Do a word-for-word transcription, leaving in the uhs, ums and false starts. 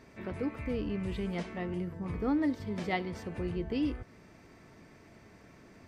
продукты, и мы Женю отправили в Макдональдс, взяли с собой еды.